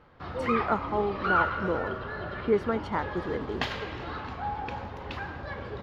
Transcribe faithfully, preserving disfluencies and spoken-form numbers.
to a whole lot more. Here's my chat with Lindy.